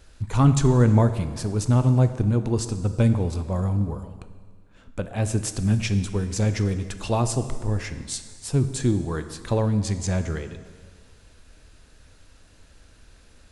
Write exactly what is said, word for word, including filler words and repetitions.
Contour and markings, it was not unlike the noblest of the Bengals of our own world. But as its dimensions were exaggerated to colossal proportions, so too were its colorings exaggerated.